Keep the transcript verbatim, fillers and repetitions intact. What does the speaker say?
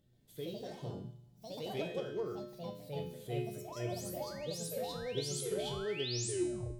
Faith at home. Faith at work. And faith everywhere. This is Christian living in Dune.